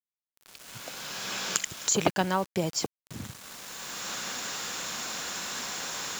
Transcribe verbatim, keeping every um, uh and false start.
телеканал пять